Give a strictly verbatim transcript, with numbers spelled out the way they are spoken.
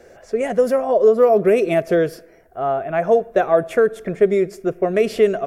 So yeah, those are all those are all great answers, uh, and I hope that our church contributes to the formation of